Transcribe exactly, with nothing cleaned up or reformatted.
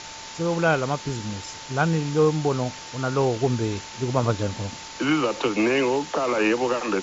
sebebulala lamabhizinisi lani lo mbono onalowo kumbe likubamba njani khona izizathu ziningi okokuqala yebo kambe